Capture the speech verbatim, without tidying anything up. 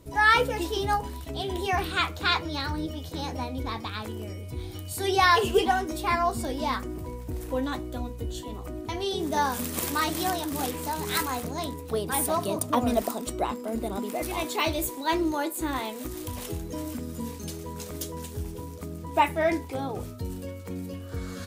Subscribe your channel and hear a cat meowing. If you can't, then you got bad ears. So yeah, we're done with the channel. So yeah, we're not done with the channel. I mean the my helium voice. So I'm like, wait. Wait a second. I'm gonna punch Blackbird. Then I'll be right back. We're gonna try this one more time. Blackbird, go.